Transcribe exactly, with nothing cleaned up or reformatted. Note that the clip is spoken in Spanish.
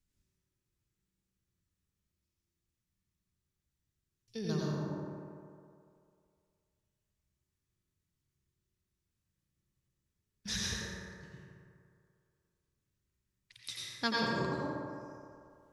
No. Tampoco.